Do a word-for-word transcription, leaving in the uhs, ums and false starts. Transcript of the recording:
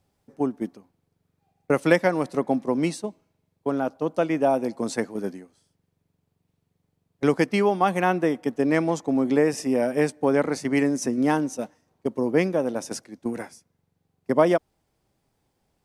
púlpito refleja nuestro compromiso con la totalidad del consejo de Dios. El objetivo más grande que tenemos como iglesia es poder recibir enseñanza que provenga de las Escrituras, que vaya